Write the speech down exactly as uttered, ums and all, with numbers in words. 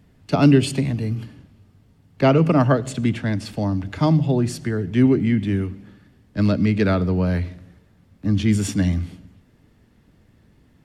to understanding. God, open our hearts to be transformed. Come, Holy Spirit, do what you do, and let me get out of the way. In Jesus' name.